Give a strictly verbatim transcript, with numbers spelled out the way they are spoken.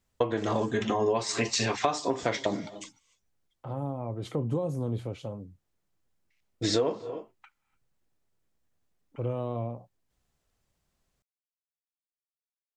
Genau, genau, du hast richtig erfasst und verstanden. Ah, aber ich glaube, du hast es noch nicht verstanden. Wieso? Oder